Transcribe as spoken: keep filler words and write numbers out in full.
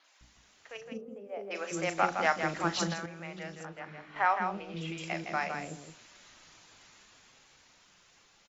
Claimed that they will step up their precautionary measures on their health ministry advice.